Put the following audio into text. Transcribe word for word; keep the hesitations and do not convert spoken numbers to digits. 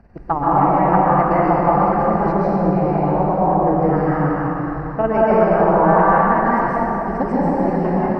ติดต่อไม่ได้นะคะแต่ติดต่อไม่ได้ชั่วโมงแล้วก็เดินทางก็เลยจะบอกว่าน่าจะอีกสักชั่วโมงนึง